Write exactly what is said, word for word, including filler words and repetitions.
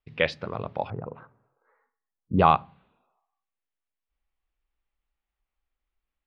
kestävällä pohjalla. Ja